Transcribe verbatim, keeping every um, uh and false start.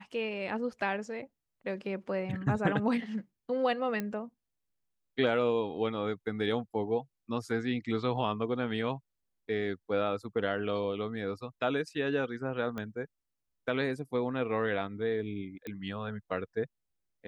que asustarse, creo que pueden pasar un buen, un buen momento. Claro, bueno, dependería un poco. No sé si incluso jugando con amigos eh, pueda superar lo, lo miedoso. Tal vez si haya risas realmente. Tal vez ese fue un error grande el, el mío de mi parte.